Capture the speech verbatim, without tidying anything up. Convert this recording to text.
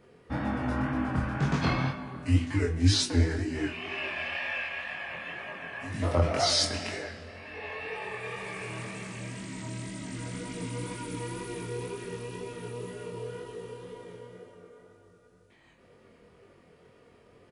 Big misterie fantastiche.